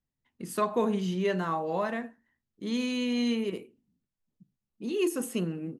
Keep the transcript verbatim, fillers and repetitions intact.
e só corrigia na hora. E, e isso, assim,